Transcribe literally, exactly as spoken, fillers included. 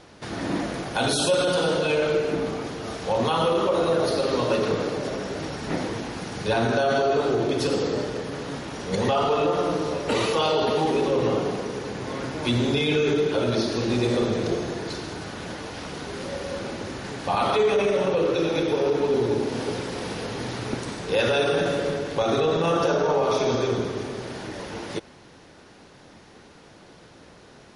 അനുസ്മരണ ചടങ്ങുകൾ ഒന്നാമത് പറഞ്ഞ അനുസ്മരണം നന്നായിട്ടുണ്ട്, രണ്ടാമത് ഒപ്പിച്ചത്, മൂന്നാമത് ഒത്താൽ ഒത്തുകൂടുന്ന പിന്നീട് അത് വിസ്മൃതിയിലേക്ക് പാർട്ടിയാണെങ്കിൽ നമ്മൾ വെറുതെങ്കിൽ കുറവ് പോകും. ഏതായാലും പതിനൊന്നാം ചരമവാർഷികത്തിൽ